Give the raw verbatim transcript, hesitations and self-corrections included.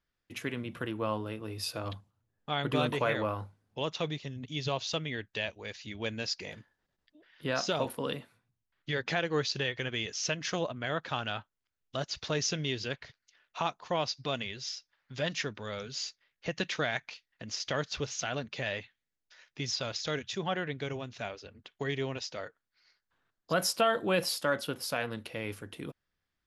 You treated me pretty well lately, so I'm we're doing glad to quite hear. well. Well, let's hope you can ease off some of your debt if you win this game. Yeah, So, hopefully. your categories today are going to be Central Americana, Let's Play Some Music, Hot Cross Bunnies, Venture Bros, Hit the Track, and Starts with Silent K. These uh, start at two hundred and go to one thousand. Where do you want to start? Let's start with starts with Silent K for two.